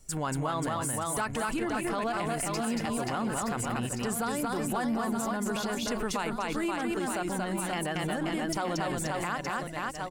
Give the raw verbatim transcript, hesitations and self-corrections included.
One Wellness. Wellness. Doctor Peter McCullough and his team at the Wellness Company designed the One Wellness membership to provide free monthly supplements and unlimited telemedicine at